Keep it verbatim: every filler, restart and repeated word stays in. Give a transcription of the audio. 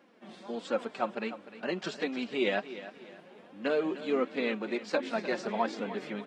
also for company. And interestingly here, no European, with the exception, I guess, of Iceland, if you